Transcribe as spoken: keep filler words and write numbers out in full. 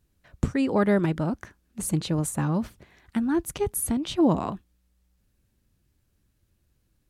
Pre-order my book, The Sensual Self, and let's get sensual.